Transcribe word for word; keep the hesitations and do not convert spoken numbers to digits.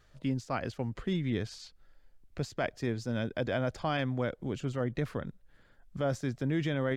the insight is from previous perspectives and a, and a time where, which was very different, versus the new generation